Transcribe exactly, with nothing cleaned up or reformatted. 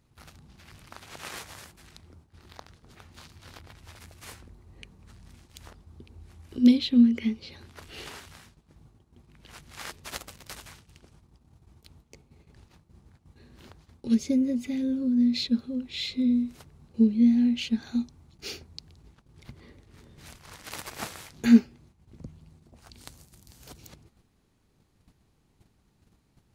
没什么感想。我现在在录的时候是五月二十号。